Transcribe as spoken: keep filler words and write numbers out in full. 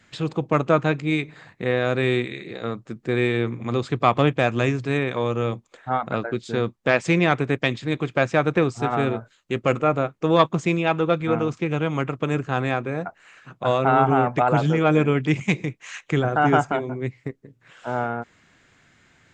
उसको पढ़ता था कि ए, अरे अ, ते- तेरे मतलब उसके पापा भी पैरलाइज्ड है, और हाँ अ, कुछ पैरालाइज। पैसे ही नहीं आते थे, पेंशन के कुछ पैसे आते थे उससे, फिर हाँ ये पढ़ता था। तो वो आपको सीन याद होगा कि वो लोग हाँ उसके घर में मटर पनीर खाने आते हैं, और वो हाँ हाँ, रोटी, बाल आता खुजली वाले उसमें। रोटी खिलाती है उसकी हाँ मम्मी। हाँ